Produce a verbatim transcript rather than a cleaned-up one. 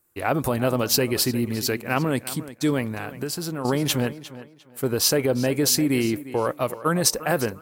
Yeah, I've been playing nothing but Sega C D music, and I'm going to keep doing that. This is an arrangement for the Sega Mega C D for of Ernest Evans.